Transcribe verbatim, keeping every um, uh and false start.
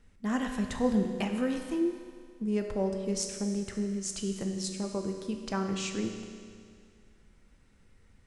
Not if I told him everything? Leopold hissed from between his teeth in the struggle to keep down a shriek.